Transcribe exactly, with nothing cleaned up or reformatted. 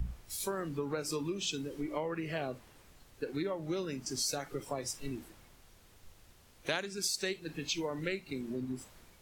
firm the resolution that we already have, that we are willing to sacrifice anything. That is a statement that you are making when you